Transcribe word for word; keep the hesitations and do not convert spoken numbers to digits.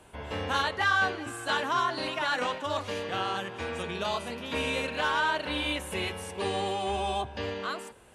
Här dansar hallickar och torskar så glasen klirrar i sitt skåp.